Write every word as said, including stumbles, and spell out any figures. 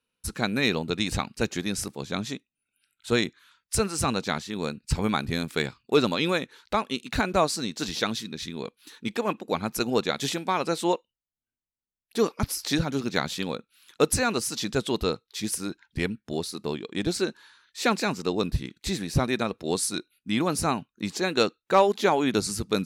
是看内容的立场再决定是否相信。所以政治上的假新闻才会满天飞啊！为什么？因为当你一看到是你自己相信的新闻，你根本不管它真或假，就先扒了再说。就啊，其实它就是个假新闻。而这样的事情在做的，其实连博士都有，也就是像这样子的问题，基比萨列大的博士，理论上以这样一个高教育的知识分